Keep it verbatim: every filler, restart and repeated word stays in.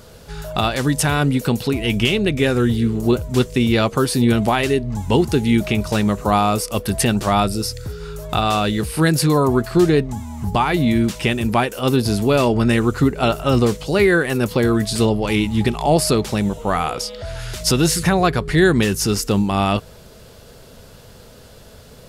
Uh, every time you complete a game together, you w with the uh, person you invited, both of you can claim a prize, up to ten prizes. Uh, your friends who are recruited by you can invite others as well. When they recruit another player and the player reaches level eight, you can also claim a prize. So this is kind of like a pyramid system. Uh,